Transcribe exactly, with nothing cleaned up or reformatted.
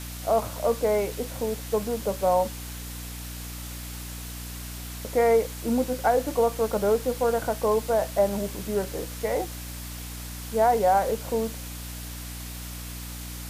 Ach, oké, okay, is goed. Dat doe ik toch wel. Oké, okay, u moet dus uitzoeken wat voor cadeautje je voor haar gaat kopen en hoeveel duur het is, oké? Okay? Ja, ja, is goed.